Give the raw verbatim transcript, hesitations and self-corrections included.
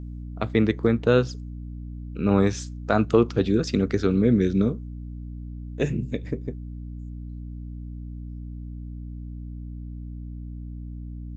A fin de cuentas, no es tanto autoayuda, sino que son memes, ¿no?